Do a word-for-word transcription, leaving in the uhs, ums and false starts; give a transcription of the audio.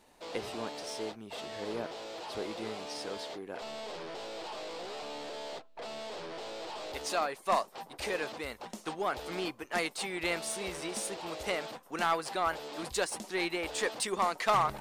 If you want to save me, you should hurry up, because what you're doing is so screwed up. It's all your fault. You could have been the one for me, but now you're too damn sleazy, sleeping with him when I was gone. It was just a three-day trip to Hong Kong.